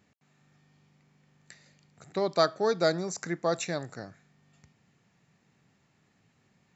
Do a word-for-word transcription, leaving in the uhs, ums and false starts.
кто такой даниил скрипаченко